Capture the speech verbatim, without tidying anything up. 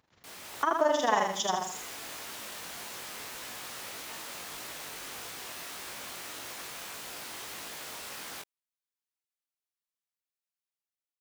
Обожаю джаз.